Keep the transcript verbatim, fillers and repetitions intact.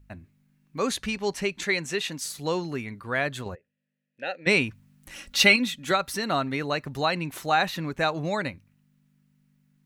Most people take transition slowly and gradually. Not me. Change drops in on me like a blinding flash and without warning.